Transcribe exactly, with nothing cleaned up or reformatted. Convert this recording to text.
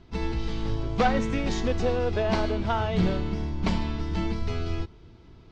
Weiß, die Schnitte werden heilen.